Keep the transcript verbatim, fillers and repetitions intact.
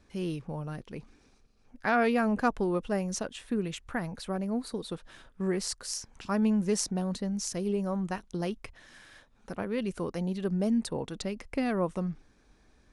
He more likely. Our young couple were playing such foolish pranks, running all sorts of risks, climbing this mountain, sailing on that lake, that I really thought they needed a mentor to take care of them.